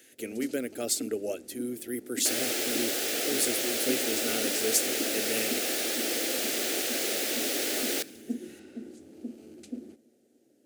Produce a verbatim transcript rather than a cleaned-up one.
And we've been accustomed to what, two, three percent? Maybe inflation is non-existent. And then